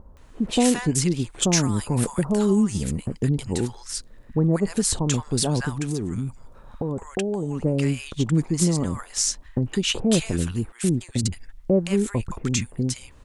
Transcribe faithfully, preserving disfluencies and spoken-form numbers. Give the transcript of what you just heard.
He fancied he was trying for it the whole evening at intervals, whenever Sir Thomas was out of the room, or at all engaged with Missus Norris, and she carefully refused him every opportunity